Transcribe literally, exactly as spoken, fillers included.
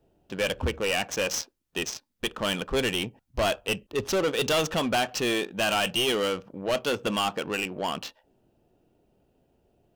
to be able to quickly access this Bitcoin liquidity. But it, it sort of, it does come back to that idea of what does the market really want?